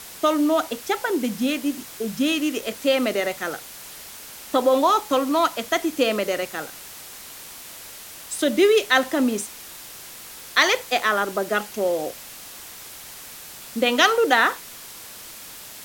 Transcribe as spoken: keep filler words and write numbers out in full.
tolno e capanɗe jeeɗiɗi e jeeɗiɗi e temedere kala toɓo ngo tolno e tati temedere kala so diwi alkamis alet e alarba gartowo nde ganduɗa